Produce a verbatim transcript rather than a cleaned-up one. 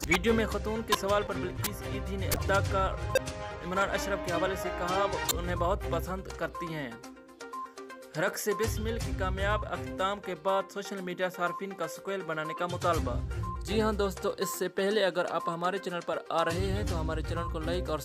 Video में खतून के सवाल पर बिल्किस ईदी ने अदाकार इमरान अशरफ के हवाले से कहा वो उन्हें बहुत पसंद करती हैं। रक्स बिस्मिल की कामयाब अख्ताम के बाद सोशल मीडिया सार्फिन का स्क्वेल बनाने का मुतालबा। जी हाँ दोस्तों, इससे पहले अगर आप हमारे चैनल पर आ रहे हैं तो हमारे चैनल को लाइक और